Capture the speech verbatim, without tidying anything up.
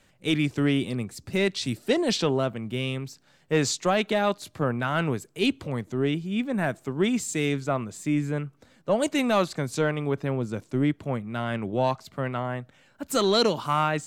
eighty-three innings pitched. He finished eleven games. His strikeouts per nine was eight point three. He even had three saves on the season. The only thing that was concerning with him was the three point nine walks per nine. That's a little high.